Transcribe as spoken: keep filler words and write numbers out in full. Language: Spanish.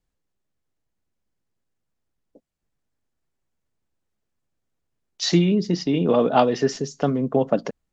Sí, sí, sí. O a, a veces es también como falta